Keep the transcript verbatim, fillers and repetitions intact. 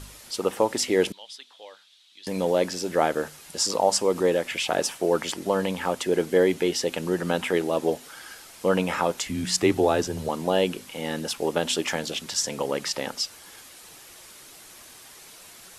So the focus here is mostly core, using the legs as a driver. This is also a great exercise for just learning how to, at a very basic and rudimentary level, learning how to stabilize in one leg, and this will eventually transition to single leg stance.